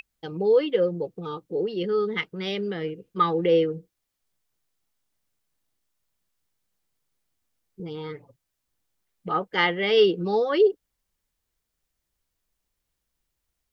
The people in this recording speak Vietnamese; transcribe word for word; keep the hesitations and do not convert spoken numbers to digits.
muối, đường, bột ngọt, củ vị hương, hạt nêm, rồi màu đều nè, bột cà ri, muối,